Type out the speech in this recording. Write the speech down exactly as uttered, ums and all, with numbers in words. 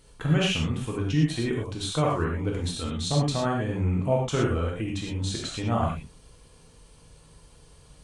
commissioned for the duty of discovering Livingstone sometime in October eighteen sixty-nine.